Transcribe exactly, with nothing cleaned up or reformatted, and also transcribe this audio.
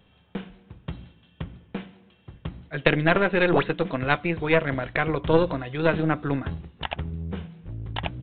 Al terminar de hacer el boceto con lápiz, voy a remarcarlo todo con ayuda de una pluma.